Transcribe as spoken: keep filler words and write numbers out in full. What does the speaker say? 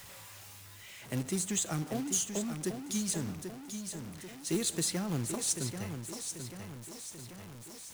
En het is dus aan ons dus om te kiezen. Zeer speciaal een vastentijd.